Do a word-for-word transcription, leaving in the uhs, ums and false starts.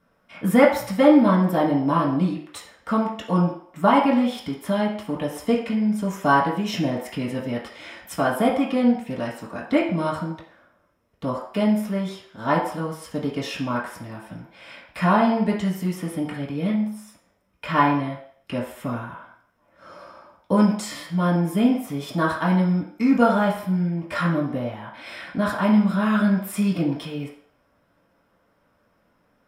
Selbst wenn man seinen Mann liebt, kommt unweigerlich die Zeit, wo das Ficken so fade wie Schmelzkäse wird. Zwar sättigend, vielleicht sogar dickmachend, doch gänzlich reizlos für die Geschmacksnerven. Kein bittersüßes Ingredienz, keine Gefahr. Und man sehnt sich nach einem überreifen Camembert, nach einem raren Ziegenkäse.